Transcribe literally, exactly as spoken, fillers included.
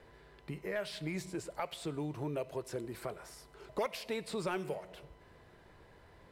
die er schließt, ist absolut hundertprozentig Verlass. Gott steht zu seinem Wort.